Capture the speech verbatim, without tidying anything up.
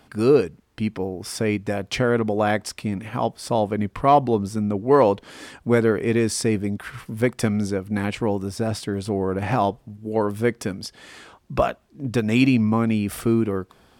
good. People say that charitable acts can help solve any problems in the world, whether it is saving victims of natural disasters or to help war victims. But donating money, food, or